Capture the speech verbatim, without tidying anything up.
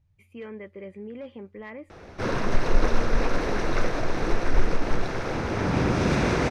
edición de tres mil ejemplares.